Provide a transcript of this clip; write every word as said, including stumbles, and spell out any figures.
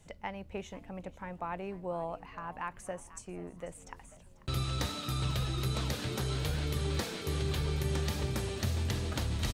Any patient coming to Prime Body will have access to this test.